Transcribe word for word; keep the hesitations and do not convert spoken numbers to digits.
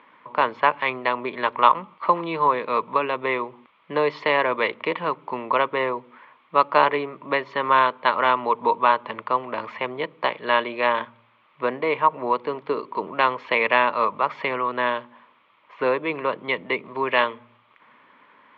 Cảm giác anh đang bị lạc lõng, không như hồi ở Bernabeu, nơi C R bảy kết hợp cùng Gabriel và Karim Benzema tạo ra một bộ ba tấn công đáng xem nhất tại La Liga. Vấn đề hóc búa tương tự cũng đang xảy ra ở Barcelona. Giới bình luận nhận định vui rằng